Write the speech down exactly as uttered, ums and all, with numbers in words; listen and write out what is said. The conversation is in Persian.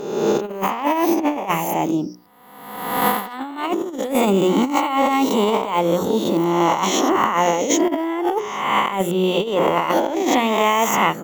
رفتیم. هر زندگی کردن که یه دلیل خوب که نرفتیم عوضی شدن و از یه رفت جنگل